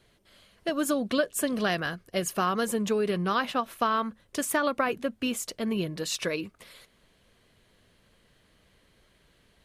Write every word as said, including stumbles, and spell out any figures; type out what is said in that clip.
It was all glitz and glamour as farmers enjoyed a night off farm to celebrate the best in the industry.